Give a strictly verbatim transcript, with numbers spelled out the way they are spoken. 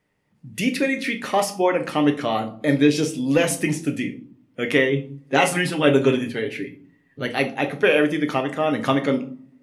D twenty-three costs more than Comic-Con, and there's just less things to do. Okay? That's the reason why I don't go to D twenty-three. Like, I, I compare everything to Comic-Con, and Comic-Con